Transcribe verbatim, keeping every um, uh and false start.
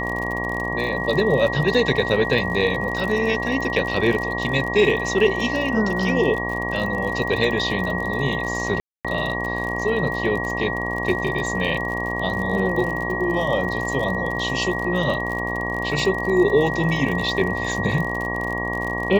ね、やっぱでも食べたい時は食べたいんで、もう食べたい時は食べると決めて、それ以外の時を、あの、ちょっとヘルシーなものにするとか、そういうの気をつけててですね、あの、うんうん、僕は実はあの、主食は、主食をオートミールにしてるんですね。え